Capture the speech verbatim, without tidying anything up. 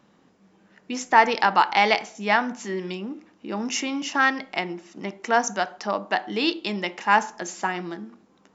we studied about Alex Yam Ziming, Yeo Kian Chye and Nicolas Burton Buckley in the class assignment